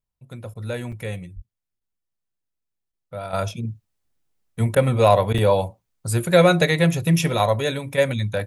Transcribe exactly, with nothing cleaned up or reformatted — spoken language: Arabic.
ممكن تاخد لها يوم كامل. فعشان يوم كامل بالعربيه اه. بس الفكره بقى انت كده كده مش هتمشي بالعربيه اليوم كامل انت.